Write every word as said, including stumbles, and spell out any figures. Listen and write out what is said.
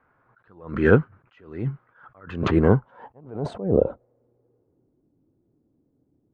Colombia, Chile, Argentina, and Venezuela.